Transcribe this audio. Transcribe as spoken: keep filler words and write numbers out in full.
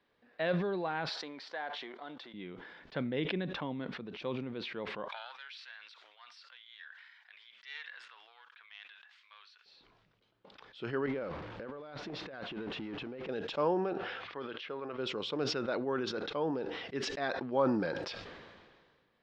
everlasting statute unto you, to make an atonement for the children of Israel for all their sins once a year. And he did as the Lord commanded Moses. So here we go. Everlasting statute unto you, to make an atonement for the children of Israel. Someone said that word is atonement. It's at-one-ment.